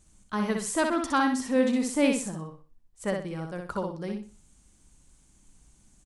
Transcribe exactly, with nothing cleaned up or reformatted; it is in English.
I have several times heard you say so, said the other coldly.